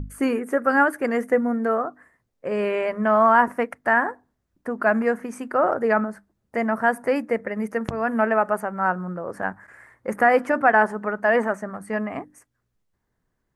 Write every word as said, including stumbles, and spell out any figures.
Sí, supongamos que en este mundo eh, no afecta tu cambio físico, digamos, te enojaste y te prendiste en fuego, no le va a pasar nada al mundo, o sea, está hecho para soportar esas emociones.